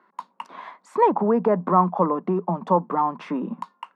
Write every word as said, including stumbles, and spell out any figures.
Snake wey get brown color dey on top brown tree.